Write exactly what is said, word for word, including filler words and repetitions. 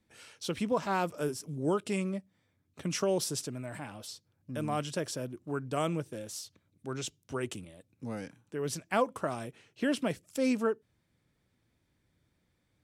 So people have a working control system in their house, mm-hmm. and Logitech said, we're done with this. We're just breaking it. Right. There was an outcry. Here's my favorite